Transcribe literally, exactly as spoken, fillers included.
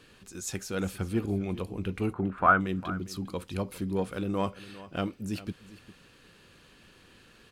sexueller Verwirrung und auch Unterdrückung, vor allem eben in Bezug auf die Hauptfigur, auf Eleanor, ähm, sich be-